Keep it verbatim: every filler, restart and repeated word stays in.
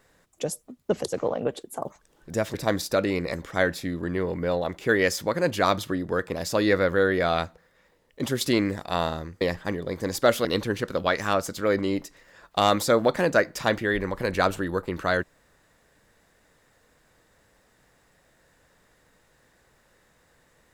just the physical language itself. Definitely time studying and prior to Renewal Mill. I'm curious, what kind of jobs were you working? I saw you have a very uh, interesting, um, yeah, on your LinkedIn, especially an internship at the White House. It's really neat. Um, so what kind of di- time period and what kind of jobs were you working prior?